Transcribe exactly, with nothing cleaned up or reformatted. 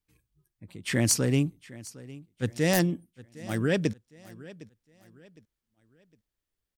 Okay, translating, translating. But then, but then my Rebbe, my Rebbe, my Rebbe, my Rebbe.